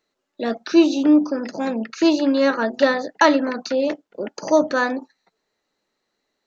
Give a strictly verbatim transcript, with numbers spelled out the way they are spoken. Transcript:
La cuisine comprend une cuisinière à gaz alimentée au propane.